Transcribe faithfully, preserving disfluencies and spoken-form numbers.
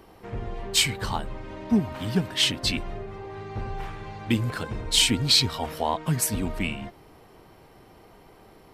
去看不一样的世界。林肯全系豪华 I C U V。